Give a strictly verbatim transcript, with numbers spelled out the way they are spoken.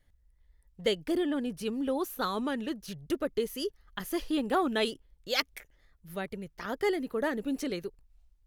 దగ్గరలోని జిమ్లో సామాన్లు జిడ్డు పట్టేసి, అసహ్యంగా ఉన్నాయి, యాక్. వాటిని తాకాలని కూడా అనిపించలేదు.